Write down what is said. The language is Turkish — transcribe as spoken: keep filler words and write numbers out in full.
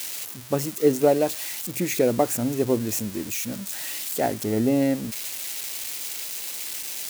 basit ezberler. iki üç kere baksanız yapabilirsiniz diye düşünüyorum. Gel gelelim.